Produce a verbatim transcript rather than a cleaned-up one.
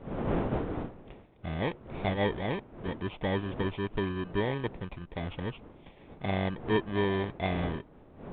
Alright, highlight right, what this does is basically during the printing process, um, it will uh,